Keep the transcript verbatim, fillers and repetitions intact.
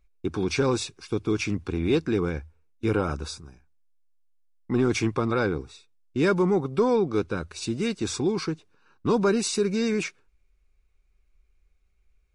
и получалось что-то очень приветливое и радостное. Мне очень понравилось. Я бы мог долго так сидеть и слушать, но Борис Сергеевич